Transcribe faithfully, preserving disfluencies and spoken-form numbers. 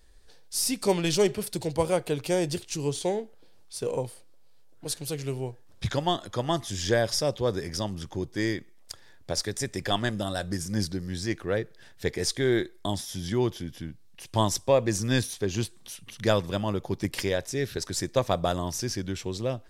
Si, comme les gens, ils peuvent te comparer à quelqu'un et dire que tu ressens, c'est off. Moi, c'est comme ça que je le vois. Puis comment, comment tu gères ça, toi, d'exemple du côté... Parce que, tu sais, t'es quand même dans la business de musique, right? Fait qu'est-ce qu'en studio, tu, tu, tu penses pas business, tu fais juste... Tu, tu gardes vraiment le côté créatif? Est-ce que c'est tough à balancer ces deux choses-là?